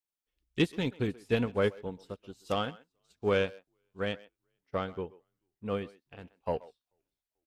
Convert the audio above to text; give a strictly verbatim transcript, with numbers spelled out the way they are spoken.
This can include standard waveforms such as sine, square, ramp, triangle, noise, and pulse.